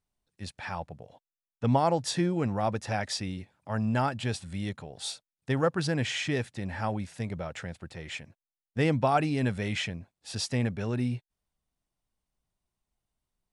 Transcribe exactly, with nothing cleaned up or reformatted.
is palpable. The Model two and Robotaxi are not just vehicles. They represent a shift in how we think about transportation. They embody innovation, sustainability,